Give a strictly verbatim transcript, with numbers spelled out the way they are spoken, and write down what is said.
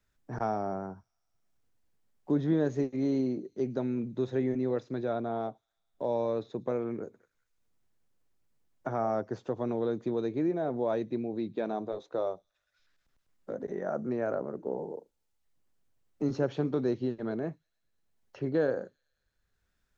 हाँ, कुछ भी वैसे कि एकदम दूसरे यूनिवर्स में जाना और सुपर। हाँ, क्रिस्टोफर नोलन की वो देखी थी ना, वो आई थी मूवी, क्या नाम था उसका? अरे याद नहीं आ रहा मेरे को। इंसेप्शन तो देखी है मैंने। ठीक है।